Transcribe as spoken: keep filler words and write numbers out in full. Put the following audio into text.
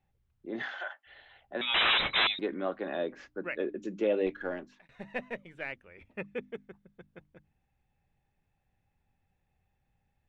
you know, and get milk and eggs, but right. it's a daily occurrence. Exactly.